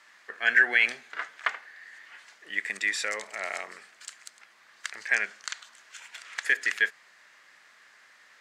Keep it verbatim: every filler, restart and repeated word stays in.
underwing, you can do so. Um, I'm kind of fifty fifty.